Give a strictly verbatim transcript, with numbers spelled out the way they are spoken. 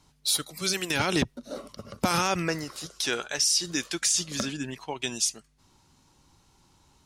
Ce composé minéral est paramagnétique, acide et toxique vis-à-vis des micro-organismes.